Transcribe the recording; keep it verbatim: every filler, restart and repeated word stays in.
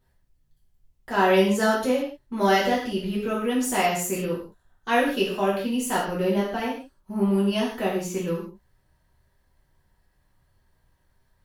Current যাওঁতে মই এটা টিভি প্ৰগ্ৰেম চাই আছিলো আৰু শেষৰখিনি চাবলৈ নাপাই হুমুনিয়াহ কাঢ়িছিলোঁ।